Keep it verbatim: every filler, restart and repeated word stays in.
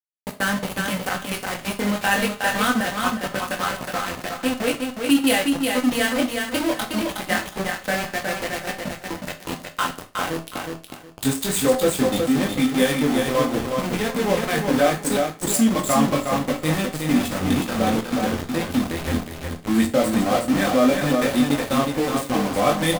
मुतालिक तमाम तमाम सवाल सवाल करते हुए पीटीआई पीटीआई दिया है दिया है वो अपने जस्टिस डॉक्टर सिद्दीकी ने पीटीआई के जवाब दिया कि वो अपना इख्तिलाफ उसी मकाम पर काम करते हैं जिसकी निशानी अदालत ने की है। गुज़िश्ता नमाज में अदालत ने तहरीक किताब को इस्लामाबाद में